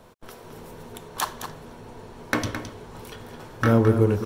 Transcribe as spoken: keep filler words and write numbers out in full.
Now we're going to